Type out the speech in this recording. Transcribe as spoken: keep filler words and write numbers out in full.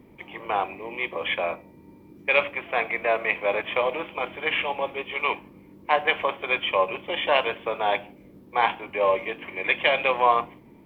که ممنوع می باشد. ترافیک سنگین در محور چهار روز مسیر شمال به جنوب حد فاصله چهار روز و شهر سانک محدوده های تونل کندوان